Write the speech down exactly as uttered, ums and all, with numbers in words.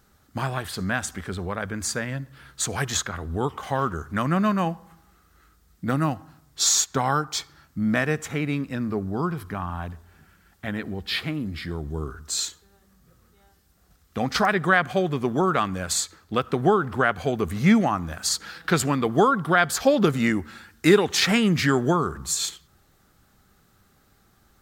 My life's a mess because of what I've been saying, so I just got to work harder. No, no, no, no. No, no. Start meditating in the Word of God, and it will change your words. Don't try to grab hold of the Word on this. Let the Word grab hold of you on this. Because when the Word grabs hold of you, it'll change your words.